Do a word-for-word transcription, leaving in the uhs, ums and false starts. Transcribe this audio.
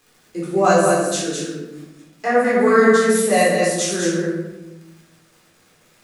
It was true. Every word you said was true.